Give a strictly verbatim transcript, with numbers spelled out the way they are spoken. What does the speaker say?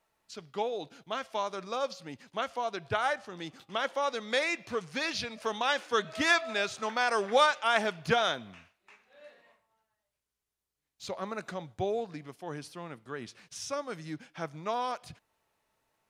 of gold. My Father loves me. My Father died for me. My Father made provision for my forgiveness no matter what I have done. So I'm going to come boldly before his throne of grace. Some of you have not